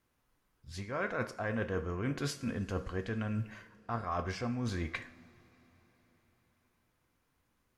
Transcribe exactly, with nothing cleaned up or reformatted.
Sie galt als eine der berühmtesten Interpretinnen arabischer Musik.